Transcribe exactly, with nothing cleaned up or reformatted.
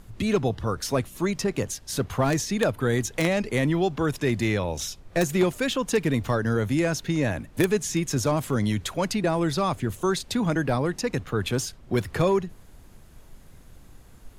Beatable perks like free tickets, surprise seat upgrades, and annual birthday deals. As the official ticketing partner of E S P N, Vivid Seats is offering you twenty dollars off your first two hundred dollars ticket purchase with code